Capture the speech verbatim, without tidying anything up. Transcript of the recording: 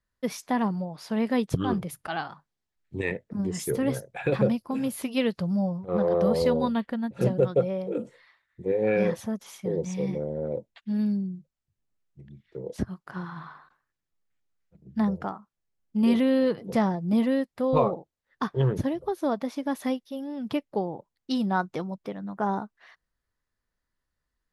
としたらもうそれが一番うん。ですから、ね、でうん、ストレスすよね。溜め込みすぎるともうなんかどうしようもあなくなっちゃうので、あ、いや、ね、そうですよそうですよね。ね。うん。本当。そうか。なんか、寝る、じゃあ寝るはと、あ、い。うん。それこそ私が最近結構いいなって思ってるのが、